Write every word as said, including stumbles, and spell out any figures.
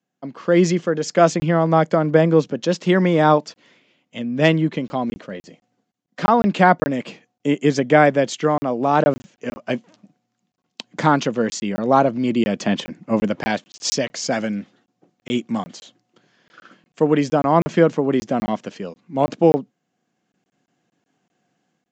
I'm crazy for discussing here on Locked On Bengals, but just hear me out, and then you can call me crazy. Colin Kaepernick is a guy that's drawn a lot of uh, controversy or a lot of media attention over the past six, seven, eight months for what he's done on the field, for what he's done off the field. Multiple